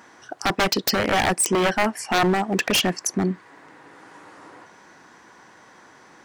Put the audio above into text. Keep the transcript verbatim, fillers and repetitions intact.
arbeitete er als Lehrer, Farmer und Geschäftsmann.